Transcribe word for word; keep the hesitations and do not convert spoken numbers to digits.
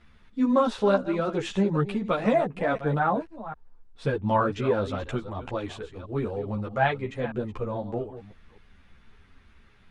You must let the other steamer keep ahead, Captain Allen, said Margie as I took my place at the wheel when the baggage had been put on board.